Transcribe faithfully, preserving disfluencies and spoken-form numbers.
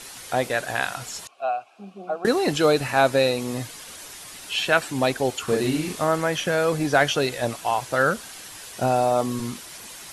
I get asked. Uh, mm-hmm. I really enjoyed having Chef Michael Twitty on my show. He's actually an author. Um,